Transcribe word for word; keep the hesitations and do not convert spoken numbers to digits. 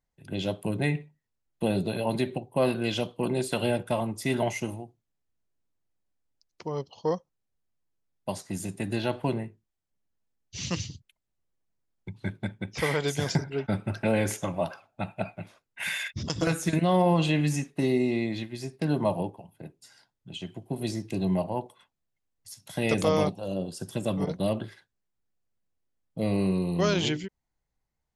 Les Japonais, ouais, on dit pourquoi les Japonais se réincarnent-ils en chevaux? Pour- Pourquoi? Parce qu'ils étaient des Japonais. Ça va aller bien cette blague. Ouais, ça va. Ben, sinon, j'ai visité, j'ai visité le Maroc, en fait. J'ai beaucoup visité le Maroc. C'est T'as très pas... abordable, c'est très Ouais, abordable. ouais, j'ai Euh, vu.